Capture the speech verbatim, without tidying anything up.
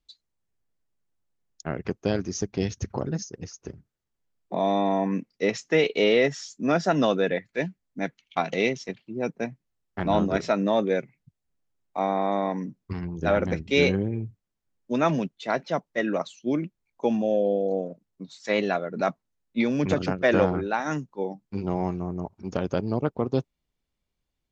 A ver qué tal. Dice que este, ¿cuál es este? Um, este es, no es Another este, me parece, fíjate. No, no Another. es Another. Um, Mm, la verdad déjame es que ver. una muchacha pelo azul como, no sé, la verdad, y un No, muchacho la pelo verdad. blanco. No, no, no. La verdad no recuerdo